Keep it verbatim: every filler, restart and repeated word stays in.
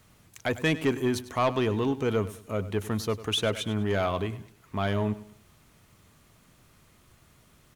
I think it is probably a little bit of a difference of perception and reality. My own